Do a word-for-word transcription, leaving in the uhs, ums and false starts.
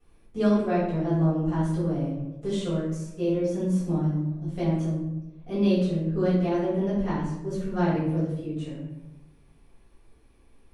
The old rector had long passed away. The Shorts, Gators, and Smile, a phantom, and Nature, who had gathered in the past, was providing for the future.